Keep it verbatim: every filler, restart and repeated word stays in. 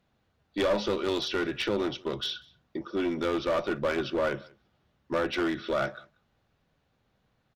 He also illustrated children's books, including those authored by his wife, Marjorie Flack.